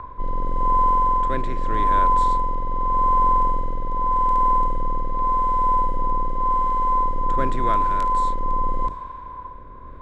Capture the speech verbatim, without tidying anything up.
twenty-three hertz, twenty-one hertz,